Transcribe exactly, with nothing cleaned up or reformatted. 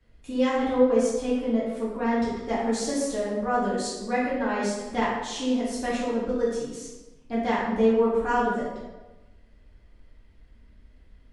Tia had always taken it for granted that her sister and brothers recognized that she had special abilities and that they were proud of it.